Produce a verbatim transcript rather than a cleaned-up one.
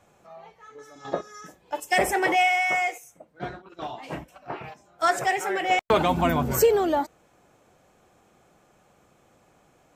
お疲れ様です。お疲れ様です。頑張ります。シノラ。